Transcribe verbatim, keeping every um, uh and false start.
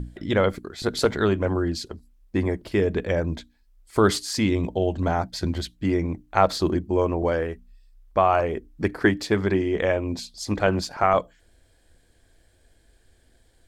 You know, such, such early memories of being a kid and first seeing old maps and just being absolutely blown away by the creativity and sometimes how